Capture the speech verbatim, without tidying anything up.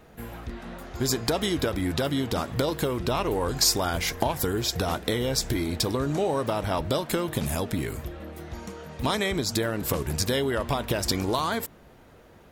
Visit w w w dot belco dot org slash authors dot a s p to learn more about how Belco can help you. My name is Darren Fote, and today we are podcasting live